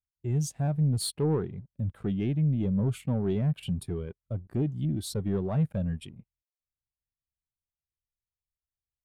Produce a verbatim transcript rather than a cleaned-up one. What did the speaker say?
Is having the story and creating the emotional reaction to it a good use of your life energy?